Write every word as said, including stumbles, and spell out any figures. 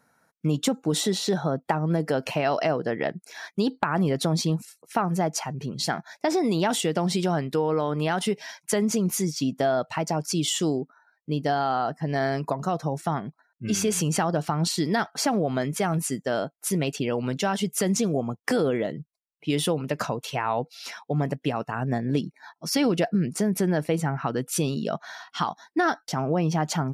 你就不是适合当那个 K O L 的人，你把你的重心放在产品上，但是你要学东西就很多咯，你要去增进自己的拍照技术，你的可能广告投放，一些行销的方式、嗯、那像我们这样子的自媒体人，我们就要去增进我们个人，比如说我们的口条，我们的表达能力，所以我觉得嗯，真的真的非常好的建议哦。好，那想问一下畅